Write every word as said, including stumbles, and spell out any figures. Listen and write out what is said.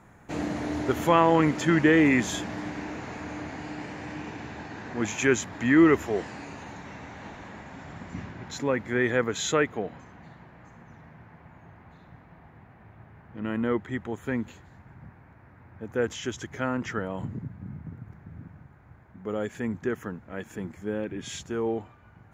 The following two days was just beautiful. It's like they have a cycle. And I know people think that that's just a contrail, but I think different. I think that is still